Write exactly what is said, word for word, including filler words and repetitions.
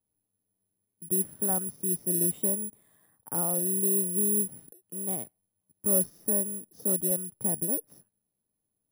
Difflam C Solution, Aleve Naproxen Sodium Tablets,